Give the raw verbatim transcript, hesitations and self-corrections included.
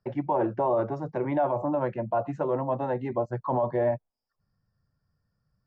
equipo del todo. Entonces termina pasándome que empatizo con un montón de equipos. Es como que